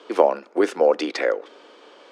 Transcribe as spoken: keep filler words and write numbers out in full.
On with more details.